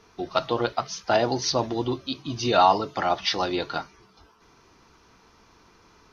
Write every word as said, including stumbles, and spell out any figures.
который отстаивал свободу и идеалы прав человека.